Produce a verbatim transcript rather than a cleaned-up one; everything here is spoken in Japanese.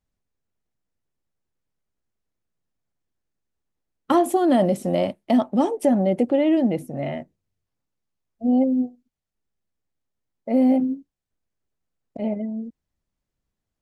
あ、そうなんですね。いや、ワンちゃん寝てくれるんですね。えー、えー、えー